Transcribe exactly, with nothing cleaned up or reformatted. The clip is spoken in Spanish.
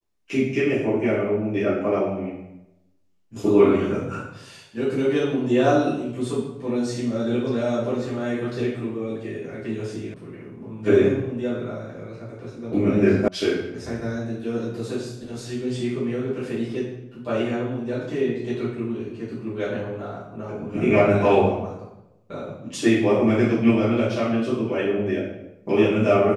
¿Qué, qué mejor que ganar un mundial para uno mismo? El fútbol. Yo creo que el Mundial, incluso por encima, yo le pondría por encima de cualquier club al que, al que yo siga, porque el Mundial es Sí, un Mundial, ¿verdad? O sea, representa a tu un país. mundial. Sí. Exactamente. Yo, entonces, no sé si coincidís conmigo que preferís que tu país haga un Mundial que, que tu club, que tu club gane una, una, una Y copa ganen de todo. campeonato. Claro. Sí, puedes comer que tu club gane la Champions o tu país el mundial. Obviamente va a